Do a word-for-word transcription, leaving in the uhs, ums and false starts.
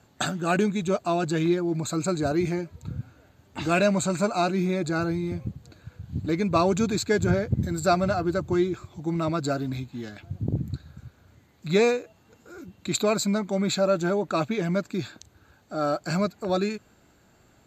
गाड़ियों की जो आवाजाही है वो मुसलसल जारी है, गाड़ियाँ मुसलसल आ रही है जा रही हैं, लेकिन बावजूद इसके जो है इंतज़ाम ने अभी तक कोई हुक्मनामा जारी नहीं किया है। ये किश्तवाड़ सिंधन कौमी शाहरा जो है वो काफ़ी अहमियत की अहमियत वाली